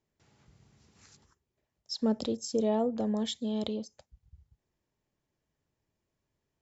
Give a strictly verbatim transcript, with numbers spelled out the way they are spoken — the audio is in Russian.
смотреть сериал домашний арест